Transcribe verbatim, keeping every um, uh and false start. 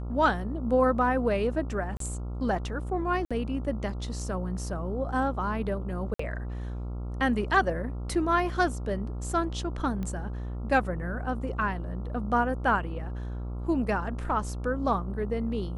One bore by way of address, letter for my lady the Duchess so-and-so of I don't know where, and the other to my husband Sancho Panza, governor of the island of Barataria, whom God prosper longer than me.